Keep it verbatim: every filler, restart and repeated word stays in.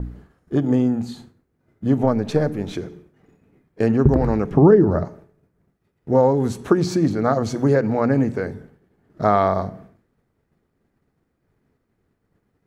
it means you've won the championship and you're going on the parade route. Well, it was preseason. Obviously, we hadn't won anything. Uh,